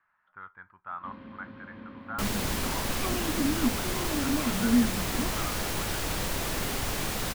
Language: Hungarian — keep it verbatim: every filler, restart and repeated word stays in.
történt utána, a megtérésed után.